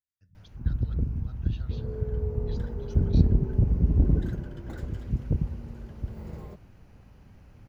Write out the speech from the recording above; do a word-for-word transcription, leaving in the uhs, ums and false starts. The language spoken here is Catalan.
destinat a l'acumulat de xarxa és del dos per cent.